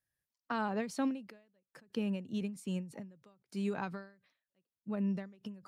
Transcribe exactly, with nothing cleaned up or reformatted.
Uh, there's so many good, like, cooking and eating scenes in the book. Do you ever, like, when they're making a